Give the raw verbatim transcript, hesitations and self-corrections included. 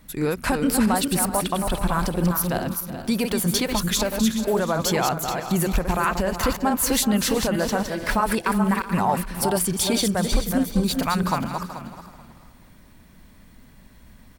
Könnten zum Beispiel Spot-on-Präparate benutzt werden. Die gibt es in Tierfachgeschäften oder beim Tierarzt. Diese Präparate trägt man zwischen den Schulterblättern quasi am Nacken auf, sodass die Tierchen beim Putzen nicht rankommen.